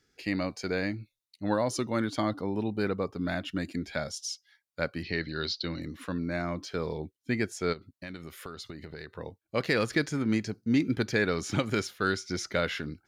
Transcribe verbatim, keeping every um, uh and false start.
came out today. And we're also going to talk a little bit about the matchmaking tests that Behavior is doing from now till, I think it's the end of the first week of April. Okay, let's get to the meat, meat and potatoes of this first discussion.